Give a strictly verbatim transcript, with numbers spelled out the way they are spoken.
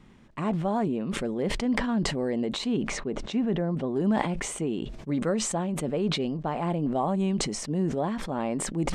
Add volume for lift and contour in the cheeks with Juvederm Voluma X C. Reverse signs of aging by adding volume to smooth laugh lines with